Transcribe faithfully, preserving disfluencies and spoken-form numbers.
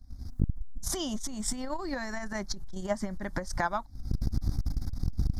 Sí, sí, sí, uy, yo desde chiquilla siempre pescaba.